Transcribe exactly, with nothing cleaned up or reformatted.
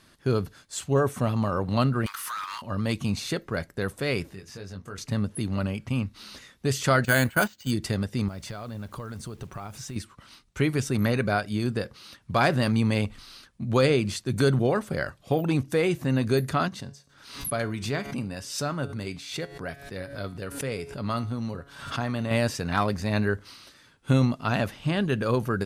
who have swerved from or are wandering from or making shipwreck their faith. It says in First Timothy one eighteen, "This charge I entrust to you, Timothy, my child, in accordance with the prophecies previously made about you, that by them you may wage the good warfare, holding faith in a good conscience. By rejecting this, some have made shipwreck their, of their faith, among whom were Hymenaeus and Alexander, whom I have handed over to